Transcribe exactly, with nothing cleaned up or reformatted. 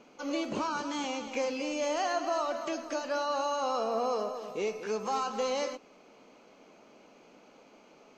निभाने के लिए वोट करो, एक वादे